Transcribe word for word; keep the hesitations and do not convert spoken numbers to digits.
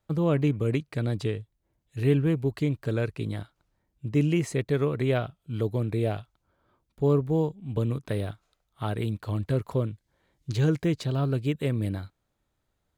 ᱫᱚ ᱟᱹᱰᱤ ᱵᱟᱹᱲᱤᱡ ᱠᱟᱱᱟ ᱡᱮ ᱨᱮᱞᱳᱭᱮ ᱵᱩᱠᱤᱝ ᱠᱞᱟᱨᱠ ᱤᱧᱟᱹᱜ ᱫᱤᱞᱞᱤ ᱥᱮᱴᱮᱨᱚᱜ ᱨᱮᱭᱟᱜ ᱞᱚᱜᱚᱱ ᱨᱮᱭᱟᱜ ᱯᱚᱨᱵᱟᱵᱽ ᱵᱟᱹᱱᱩᱜ ᱛᱟᱭᱟ ᱟᱨ ᱤᱧ ᱠᱟᱣᱩᱱᱴᱟᱨ ᱠᱷᱚᱱ ᱡᱷᱟᱹᱞᱛᱮ ᱪᱟᱞᱟᱣ ᱞᱟᱹᱜᱤᱫ ᱮ ᱢᱮᱱᱟ ᱾